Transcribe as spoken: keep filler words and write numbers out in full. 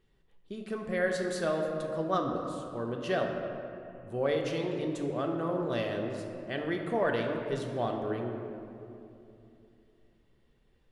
He compares himself to Columbus or Magellan, voyaging into unknown lands and recording his wandering